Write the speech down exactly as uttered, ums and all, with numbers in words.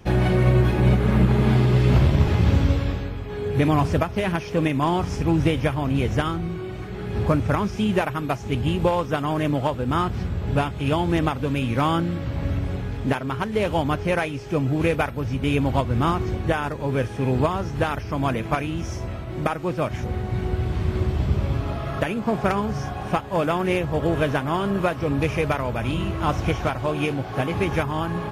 به مناسبت هشتم مارس روز جهانی زن، کنفرانسی در همبستگی با زنان مقاومت و قیام مردم ایران در محل اقامت رئیس جمهور برگزیده مقاومت در اوورسورواز در شمال پاریس برگزار شد. در این کنفرانس فعالان حقوق زنان و جنبش برابری از کشورهای مختلف جهان